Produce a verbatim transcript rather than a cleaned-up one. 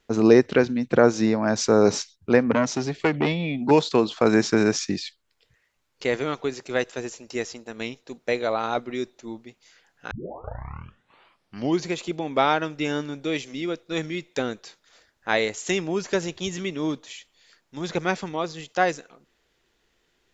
as letras me traziam essas lembranças e foi bem gostoso fazer esse exercício. Quer ver uma coisa que vai te fazer sentir assim também? Tu pega lá, abre o YouTube. Músicas que bombaram de ano dois mil até dois mil e tanto. Aí é cem músicas em quinze minutos. Músicas mais famosas de tais.